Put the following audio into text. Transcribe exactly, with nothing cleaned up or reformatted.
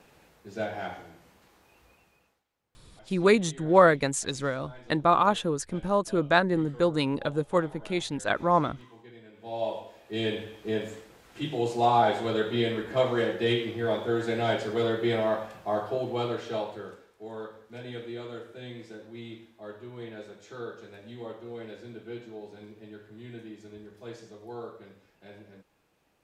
is that happening. He waged war against Israel, and Baasha was compelled to abandon the building of the fortifications at Ramah. People getting involved in, in people's lives, whether it be in recovery at Dayton here on Thursday nights, or whether it be in our, our cold weather shelter, or many of the other things that we are doing as a church and that you are doing as individuals in, in your communities and in your places of work. And, and, and